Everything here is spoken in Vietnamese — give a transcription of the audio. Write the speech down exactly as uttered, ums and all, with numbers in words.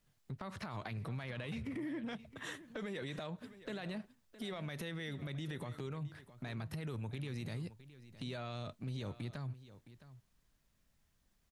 Phác thảo ảnh của mày ở đấy. Ơi mày hiểu ý tao. Tức là nhá, khi mà mày thay về mày đi về quá khứ đúng không? Mày mà thay đổi một cái điều gì đấy thì uh, mày hiểu ý tao.